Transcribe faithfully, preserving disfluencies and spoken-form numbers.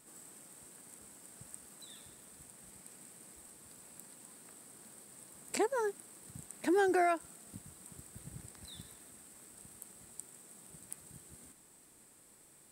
Come on. Come on, girl.